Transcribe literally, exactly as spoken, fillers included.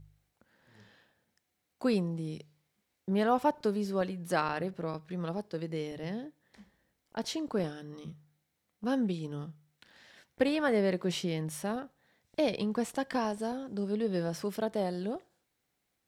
Quindi me l'ho fatto visualizzare proprio, me l'ho fatto vedere a cinque anni, bambino, prima di avere coscienza, e in questa casa dove lui aveva suo fratello